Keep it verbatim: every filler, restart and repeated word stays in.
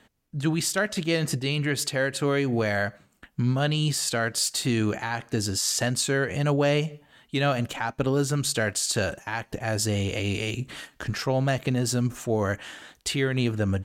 do we start to get into dangerous territory where money starts to act as a censor in a way, you know, and capitalism starts to act as a, a, a control mechanism for tyranny of the